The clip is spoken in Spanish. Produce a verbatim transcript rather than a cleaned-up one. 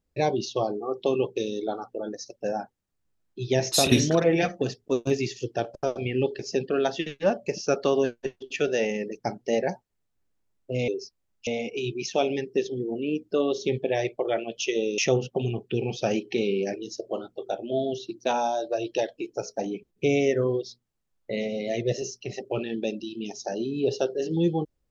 era visual, ¿no? Todo lo que la naturaleza te da. Y ya estando en Sí, Morelia, pues puedes disfrutar también lo que es centro de la ciudad, que está todo hecho de, de cantera. Eh, y visualmente es muy bonito, siempre hay por la noche shows como nocturnos ahí que alguien se pone a tocar música, hay que artistas callejeros, eh, hay veces que se ponen vendimias ahí, o sea, es muy bonito.